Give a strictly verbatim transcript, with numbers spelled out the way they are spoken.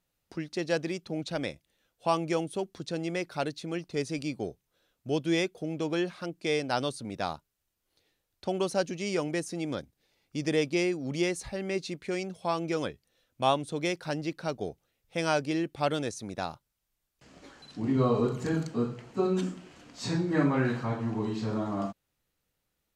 불제자들이 동참해 황경속 부처님의 가르침을 되새기고 모두의 공덕을 함께 나눴습니다. 통로사 주지 영배 스님은 이들에게 우리의 삶의 지표인 화엄경을 마음속에 간직하고 행하길 발언했습니다. 우리가 어떤, 어떤 생명을 가지고 있어나